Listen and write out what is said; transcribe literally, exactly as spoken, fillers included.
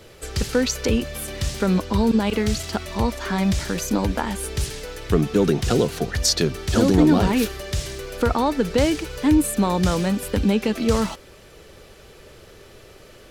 The first dates, from all-nighters to all-time personal bests. From building pillow forts to building, building a, a life. life. For all the big and small moments that make up your